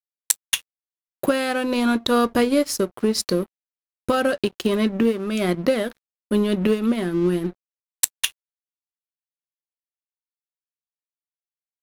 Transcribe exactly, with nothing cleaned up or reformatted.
Kwero nino two pa Yesu Kristo poto i kine dwe me adek onyo dwe me angwen.